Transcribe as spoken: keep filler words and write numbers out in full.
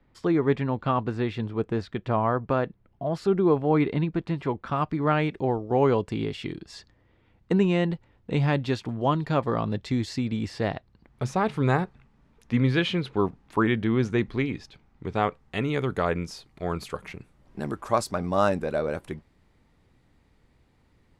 mostly original compositions with this guitar, but also to avoid any potential copyright or royalty issues. In the end, they had just one cover on the two C D set. Aside from that, the musicians were free to do as they pleased, without any other guidance or instruction. Never crossed my mind that I would have to